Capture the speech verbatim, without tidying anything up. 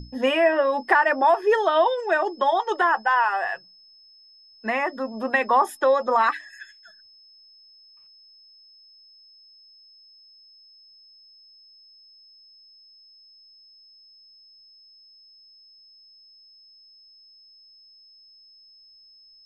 vê, o cara é mó vilão, é o dono da, da, né, do, do negócio todo lá.